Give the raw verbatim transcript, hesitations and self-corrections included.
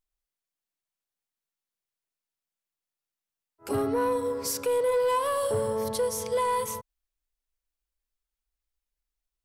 Come on, skinny love, just last